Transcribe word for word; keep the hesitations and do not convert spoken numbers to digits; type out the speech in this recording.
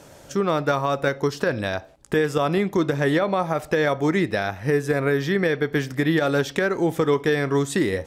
Çûnan de hate kuştin le. Têzanîn ku di heyama hefteya borî de hêzên rejîmê bi piştgiriya leşker û firokeyên Rûsiyê